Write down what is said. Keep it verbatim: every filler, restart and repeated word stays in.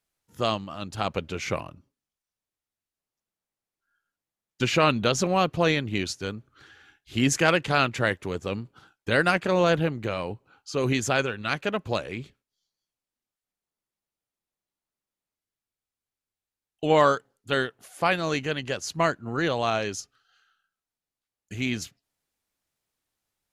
thumb on top of Deshaun. Deshaun doesn't want to play in Houston. He's got a contract with them. They're not going to let him go. So he's either not going to play or they're finally going to get smart and realize he's